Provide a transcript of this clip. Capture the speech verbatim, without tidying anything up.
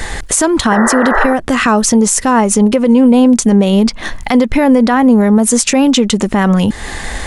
Sometimes he would appear at the house in disguise and give a new name to the maid, and appear in the dining room as a stranger to the family.